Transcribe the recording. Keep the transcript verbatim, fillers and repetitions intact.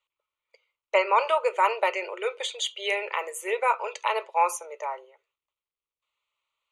Belmondo gewann bei den Olympischen Spielen eine Silber- und eine Bronzemedaille.